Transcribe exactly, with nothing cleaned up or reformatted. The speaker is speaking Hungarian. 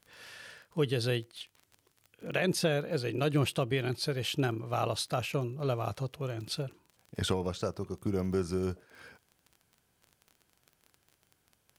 hogy ez egy rendszer, ez egy nagyon stabil rendszer, és nem választáson leváltható rendszer. És olvastátok a különböző